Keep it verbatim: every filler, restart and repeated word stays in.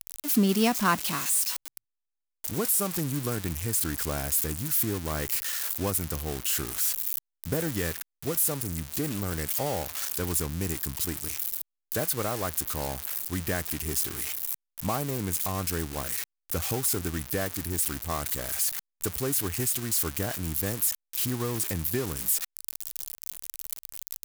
Media Podcast. What's something you learned in history class that you feel like wasn't the whole truth? Better yet, what's something you didn't learn at all that was omitted completely? That's what I like to call redacted history. My name is Andre White, the host of the Redacted History Podcast, the place where history's forgotten events, heroes, and villains